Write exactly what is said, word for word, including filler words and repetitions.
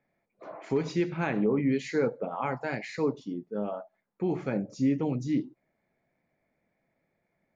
氟西泮由于是苯二代受体的部分激动剂。